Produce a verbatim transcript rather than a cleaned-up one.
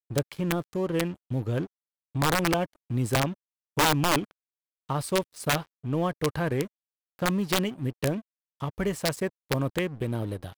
ᱫᱟᱠᱠᱷᱤᱱᱟᱛᱛᱚ ᱨᱮᱱ ᱢᱩᱜᱷᱚᱞ ᱢᱟᱨᱟᱝᱞᱟᱴ ᱱᱤᱡᱟᱢᱼᱩᱞᱼᱢᱩᱞᱠ ᱟᱥᱚᱯᱷ ᱥᱟᱦ ᱱᱚᱣᱟ ᱴᱚᱴᱷᱟ ᱨᱮ ᱠᱟᱹᱢᱤ ᱡᱟᱹᱱᱤᱡ ᱢᱤᱫᱴᱟᱝ ᱟᱯᱲᱮ ᱥᱟᱥᱮᱛ ᱯᱚᱱᱚᱛ ᱮ ᱵᱮᱱᱟᱣ ᱞᱮᱫᱟ ᱾